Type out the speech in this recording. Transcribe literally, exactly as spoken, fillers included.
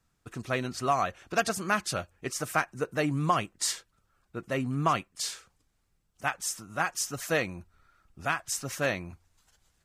the complainants lie. But that doesn't matter. It's the fact that they might. That they might. That's, that's the thing. That's the thing.